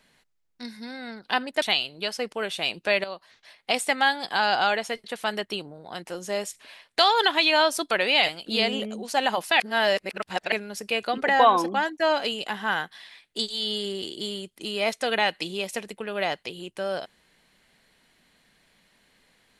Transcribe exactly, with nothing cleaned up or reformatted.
Ujú. A mí también, Shane, yo soy puro Shane, pero este man ah, ahora se ha hecho fan de Timu, entonces todo nos ha llegado súper bien y él Sí, usa las ofertas, ¿no? de, de que no sé qué, un compra no sé cupón. cuánto y ajá, y, y, y esto gratis y este artículo gratis y todo.